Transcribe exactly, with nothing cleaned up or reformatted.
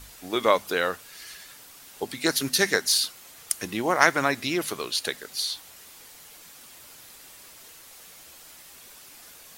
live out there, hope you get some tickets. And you know what? I have an idea for those tickets.